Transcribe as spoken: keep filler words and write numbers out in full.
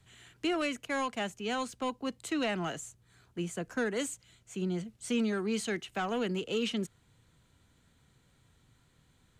V O A's Carol Castiel spoke with two analysts. Lisa Curtis, senior, senior research fellow in the Asian